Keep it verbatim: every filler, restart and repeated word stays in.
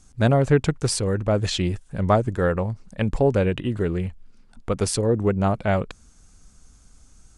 Then Arthur took the sword by the sheath and by the girdle, and pulled at it eagerly, but the sword would not out.